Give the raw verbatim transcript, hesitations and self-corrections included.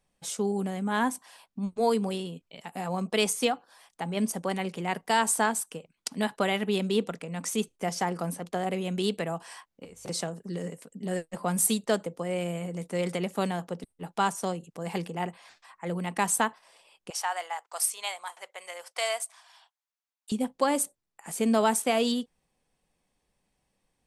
ayuno, demás, muy, muy eh, a, a buen precio. También se pueden alquilar casas, que no es por Airbnb, porque no existe allá el concepto de Airbnb, pero eh, sé yo, lo de, lo de Juancito, te puede, le te doy el teléfono, después te los paso y podés alquilar alguna casa, que ya de la cocina y demás depende de ustedes. Y después, haciendo base ahí,